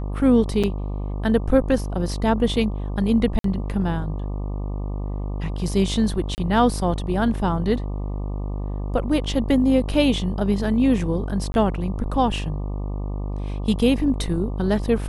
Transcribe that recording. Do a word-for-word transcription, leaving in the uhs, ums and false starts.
cruelty, and the purpose of establishing an independent command. Accusations which he now saw to be unfounded, but which had been the occasion of his unusual and startling precaution. He gave him, too, a letter